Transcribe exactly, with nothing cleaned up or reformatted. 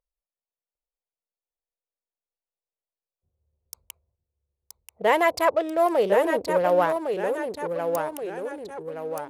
Rana ta ɓullo mai launin ɗorawa.